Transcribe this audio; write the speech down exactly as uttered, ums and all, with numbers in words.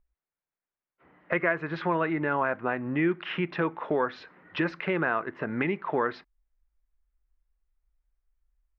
Hey guys, I just want to let you know I have my new keto course just came out. It's a mini course.